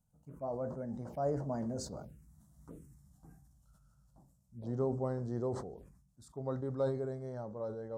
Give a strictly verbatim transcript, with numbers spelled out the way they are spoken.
की power twenty five minus one, zero point zero four, इसको multiply करेंगे यहाँ पर आ जाएगा